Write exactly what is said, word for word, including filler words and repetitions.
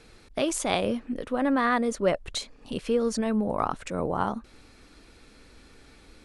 They say that when a man is whipped, he feels no more after a while.